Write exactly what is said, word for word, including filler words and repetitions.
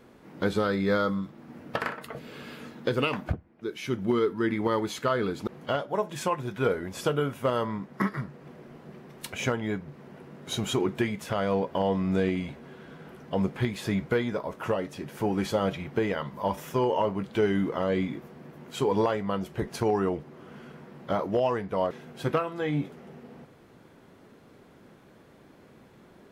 as a um, as an amp that should work really well with scalers. Uh, what I've decided to do, instead of um, showing you some sort of detail on the on the P C B that I've created for this R G B amp, I thought I would do a sort of layman's pictorial uh, wiring diagram. So down the